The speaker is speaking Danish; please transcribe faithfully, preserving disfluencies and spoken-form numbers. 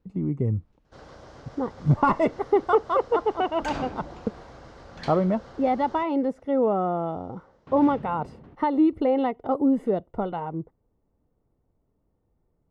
mit liv igen. Nej. Nej. Har du en mere? Ja, der er bare en, der skriver, oh my god, har lige planlagt og udført polterappen.